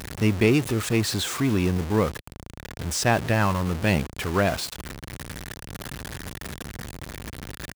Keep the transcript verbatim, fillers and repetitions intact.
They bathed their faces freely in the brook and sat down on the bank to rest.